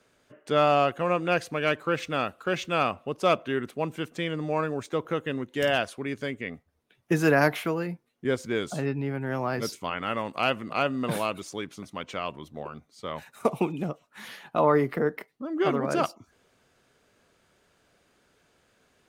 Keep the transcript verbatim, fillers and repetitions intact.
Uh, coming up next, my guy Krishna. Krishna, what's up, dude? It's one fifteen in the morning. We're still cooking with gas. What are you thinking? Is it actually? Yes, it is. I didn't even realize. That's fine. I don't. I haven't. I haven't been allowed to sleep since my child was born. So. Oh no. How are you, Kirk? I'm good. Otherwise. What's up?